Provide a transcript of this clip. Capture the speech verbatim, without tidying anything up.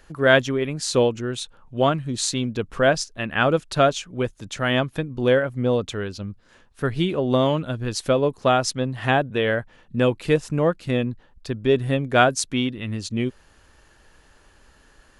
graduating soldiers, one who seemed depressed and out of touch with the triumphant blare of militarism, for he alone of his fellow-classmen had there no kith nor kin to bid him Godspeed in his new